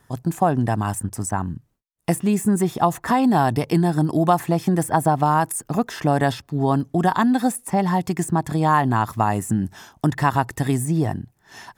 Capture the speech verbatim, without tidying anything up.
traten folgendermaßen zusammen. Es ließen sich auf keiner der inneren Oberflächen des Asservats Rückschleuderspuren oder anderes zellhaltiges Material nachweisen und charakterisieren.